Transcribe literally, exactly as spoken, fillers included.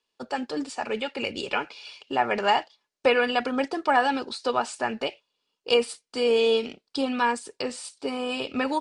tanto el desarrollo que le dieron, la verdad, pero en la primera temporada me gustó bastante. Este, ¿quién más? Este, me